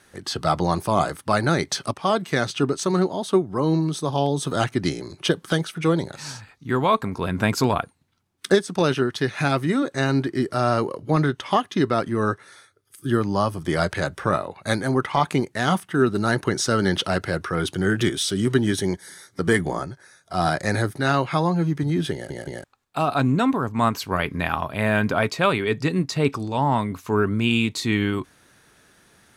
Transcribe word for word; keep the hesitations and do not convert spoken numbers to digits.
To Babylon five, by night, a podcaster, but someone who also roams the halls of academe. Chip, thanks for joining us. You're welcome, Glenn. Thanks a lot. It's a pleasure to have you, and uh, wanted to talk to you about your your love of the iPad Pro. And, and we're talking after the nine point seven inch iPad Pro has been introduced. So you've been using the big one, uh, and have now, how long have you been using it? Uh, a number of months right now. And I tell you, it didn't take long for me to